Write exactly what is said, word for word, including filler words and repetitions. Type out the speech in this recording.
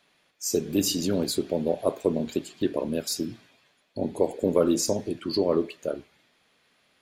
Cette décision est cependant âprement critiquée par Mercy, encore convalescent et toujours à l'hôpital.